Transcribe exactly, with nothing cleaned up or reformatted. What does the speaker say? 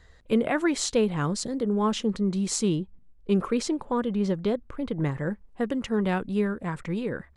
In every state house and in Washington, D C, increasing quantities of dead printed matter have been turned out year after year.